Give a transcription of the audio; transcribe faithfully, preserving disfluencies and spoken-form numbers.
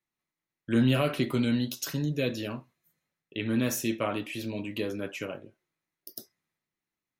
Le miracle économique trinidadien est menacé par l'épuisement du gaz naturel.